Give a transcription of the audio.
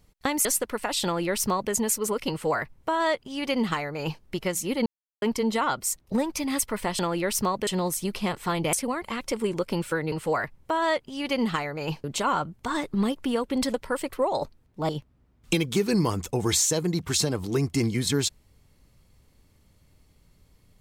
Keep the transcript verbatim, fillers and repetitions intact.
I'm just the professional your small business was looking for. But you didn't hire me because you didn't LinkedIn Jobs. LinkedIn has professionals your small business you can't find who aren't actively looking for a new for. But you didn't hire me. Job, but might be open to the perfect role. Like. In a given month, over seventy percent of LinkedIn users